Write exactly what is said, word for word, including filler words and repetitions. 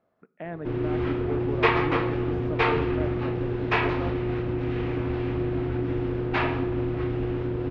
Elmegyünk a másik bolygóra, visszafelé,